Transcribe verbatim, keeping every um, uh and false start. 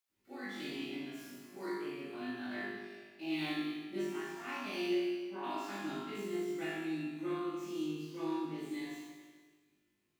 foraging and the support they give one another. And this past Friday, we're always talking about business, revenue, growing teams, growing business.